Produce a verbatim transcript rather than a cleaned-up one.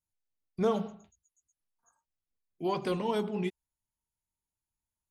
Não, o hotel não é bonito.